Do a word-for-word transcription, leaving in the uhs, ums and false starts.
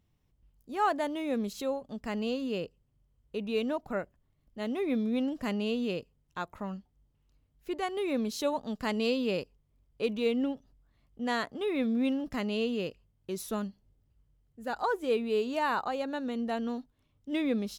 Yɛɔda no wiemhyew nkanee yɛ aduonu kor, na no wiemwin nkanee yɛ akron. Fida no wiemhyew nkanee yɛ aduonu, na no wiemwin nkanee yɛ esuon. Dza ɔdzi awiei a ɔyɛ Memenda no no wiemhyew